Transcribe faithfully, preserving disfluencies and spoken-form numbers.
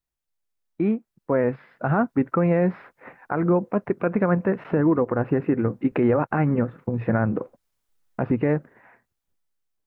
Y pues, ajá, Bitcoin es algo prácti- prácticamente seguro, por así decirlo, y que lleva años funcionando. Así que